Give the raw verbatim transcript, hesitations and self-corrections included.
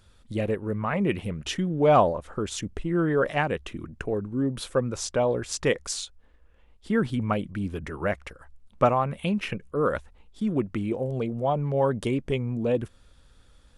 Yet it reminded him too well of her superior attitude toward rubes from the stellar Styx. Here he might be the director, but on ancient Earth he would be only one more gaping lead